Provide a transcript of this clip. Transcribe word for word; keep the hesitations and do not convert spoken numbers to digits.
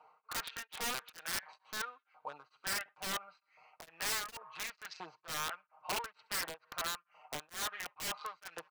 Christian church in Acts two when the Spirit comes. And now Jesus is gone. Holy Spirit has come. And now the apostles and the